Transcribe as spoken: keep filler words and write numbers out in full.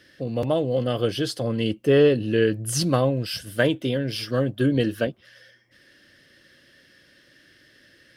Au moment où on enregistre, on était le dimanche vingt et un juin deux mille vingt.